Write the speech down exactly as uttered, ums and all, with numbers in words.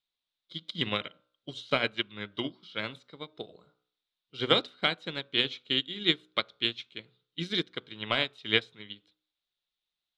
Кикимора – усадебный дух женского пола. Живет в хате на печке или в подпечке, изредка принимает телесный вид.